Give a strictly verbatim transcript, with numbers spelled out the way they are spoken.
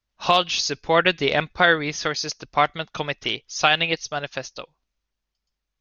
Hodge supported the Empire Resources Department Committee, signing its manifesto.